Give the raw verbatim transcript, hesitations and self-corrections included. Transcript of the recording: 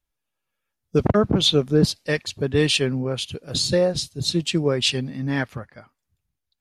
The purpose of this expedition was to assess the situation in Africa.